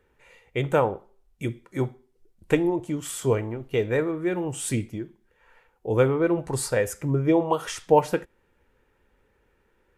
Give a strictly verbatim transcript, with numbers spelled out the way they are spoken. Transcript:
Então, eu, eu tenho aqui o sonho que é, deve haver um sítio, ou deve haver um processo que me dê uma resposta